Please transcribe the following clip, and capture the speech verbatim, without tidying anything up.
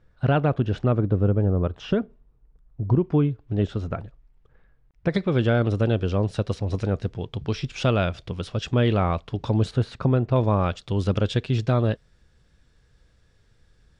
Rada, tudzież nawyk do wyrobienia numer trzy. Grupuj mniejsze zadania. Tak jak powiedziałem, zadania bieżące to są zadania typu tu puścić przelew, tu wysłać maila, tu komuś coś skomentować, tu zebrać jakieś dane.